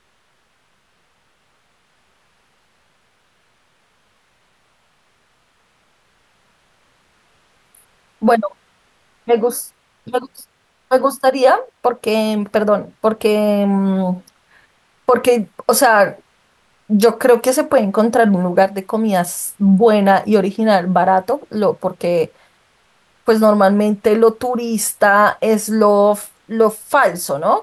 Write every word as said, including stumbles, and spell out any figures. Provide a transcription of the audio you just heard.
Bueno, me gus- me gus- me gustaría porque, perdón, porque, mm, porque, o sea, yo creo que se puede encontrar un lugar de comidas buena y original, barato, lo, porque pues normalmente lo turista es lo, lo falso, ¿no?